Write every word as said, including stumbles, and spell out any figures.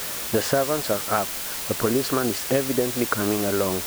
The servants are up. The policeman is evidently coming along.